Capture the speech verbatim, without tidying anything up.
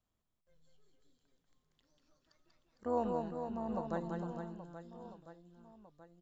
рома мама больна